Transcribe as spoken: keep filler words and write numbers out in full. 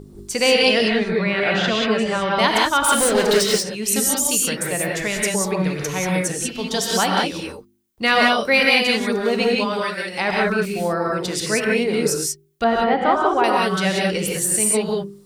Today, Andrew and Grant are showing us how that's possible with just a few simple secrets that are transforming the retirements of people just like you. Now, Grant and Andrew were living longer than ever before, which is great news, but that's also why longevity is the single